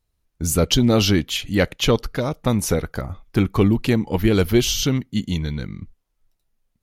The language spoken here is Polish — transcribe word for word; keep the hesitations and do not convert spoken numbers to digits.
Zaczyna żyć jak ciotka tancerka, tylko lukiem o wiele wyższym i innym.